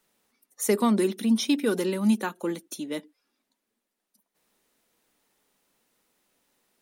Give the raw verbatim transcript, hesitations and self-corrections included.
secondo il principio delle unità collettive.